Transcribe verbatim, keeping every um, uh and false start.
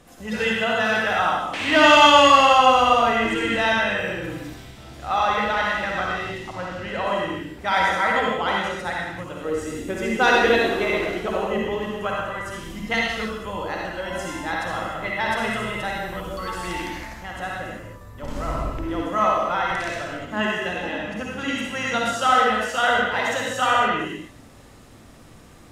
You see no damage at all. Yo! You see damage. Oh, you're dying again, buddy. I'm gonna three oh you. Guys, I don't know why he's attacking for the first seed. Because he's not good at the game. He can only bully people at the first seed. He can't kill people at the third seed. That's why. Okay, that's why he's only attacking for the first seed. Can't attack him. Yo, bro. Yo, bro. Ah, he's dead, buddy. Ah, he's dead again. Please, please, I'm sorry. I'm sorry. I said sorry.